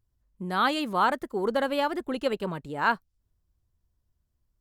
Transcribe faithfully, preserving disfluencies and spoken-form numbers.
நாயை வாரத்துக்கு ஒரு தடவையாவது குளிக்க வைக்க மாட்டியா?